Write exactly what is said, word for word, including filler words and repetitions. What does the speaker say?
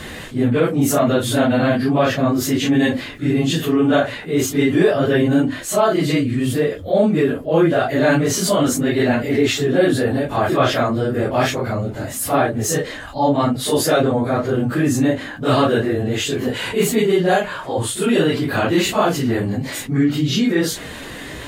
yirmi dört Nisan'da düzenlenen Cumhurbaşkanlığı seçiminin birinci turunda S P D adayının sadece yüzde on bir oyla elenmesi sonrasında gelen eleştiriler üzerine parti başkanlığı ve başbakanlıktan istifa etmesi Alman sosyal demokratların krizini daha da derinleştirdi. S P D'liler Avusturya'daki kardeş partilerinin mülteci ve